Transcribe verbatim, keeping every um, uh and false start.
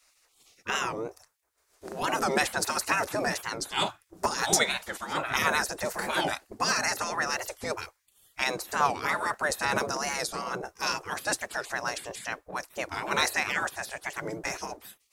Um, one of the missions, so it's kind of two missions. Oh, but, oh we got two for one. And it's a two for one. But it's all related to Cuba. And so I represent, I'm the liaison of our sister church relationship with Cuba. When I say our sister church, I mean Bay Hope's